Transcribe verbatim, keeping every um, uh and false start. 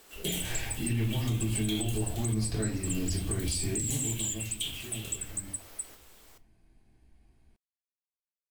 Или, может быть, у него плохое настроение, депрессия. И вот он, значит,